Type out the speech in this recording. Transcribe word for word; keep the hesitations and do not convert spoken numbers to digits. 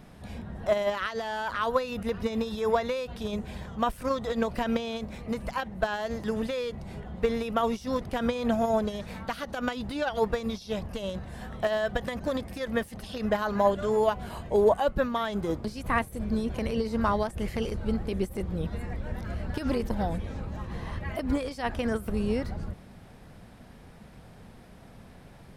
على عوايد لبنانية، ولكن مفروض انه كمان نتقبل الأولاد باللي موجود كمان هون حتى ما يضيعوا بين الجهتين. أه بدنا نكون كتير مفتحين بهالموضوع و open minded. جيت على سيدني، كان إلي جمعة واصلة خلقت بنتي بسيدني، كبرت هون. ابني اجا كان صغير